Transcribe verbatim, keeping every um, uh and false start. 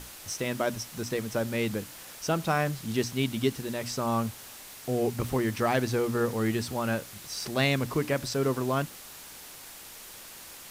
stand by the, the statements I've made, but sometimes you just need to get to the next song or before your drive is over, or you just want to slam a quick episode over lunch.